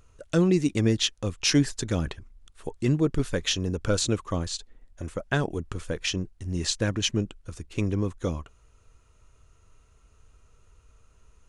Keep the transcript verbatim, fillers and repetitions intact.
only the image of truth to guide him, for inward perfection in the person of Christ, and for outward perfection in the establishment of the kingdom of God.